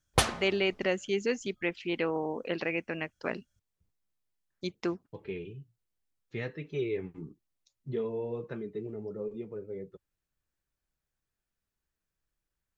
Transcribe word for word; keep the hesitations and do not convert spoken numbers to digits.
de letras y eso sí prefiero el reggaetón actual. ¿Y tú? Ok. Fíjate que mm, yo también tengo un amor-odio por el reggaetón.